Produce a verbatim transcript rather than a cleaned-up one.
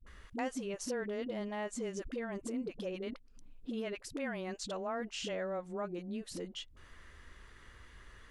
As he asserted, and as his appearance indicated, he had experienced a large share of rugged usage.